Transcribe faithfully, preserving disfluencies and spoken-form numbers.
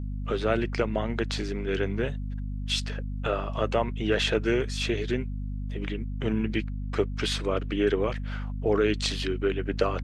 Özellikle manga çizimlerinde işte e, adam yaşadığı şehrin ne bileyim ünlü bir köprüsü var, bir yeri var. Orayı çiziyor böyle bir dağ